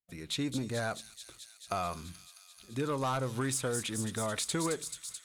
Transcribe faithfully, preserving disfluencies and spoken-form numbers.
the achievement gap. Um, did a lot of research in regards to it.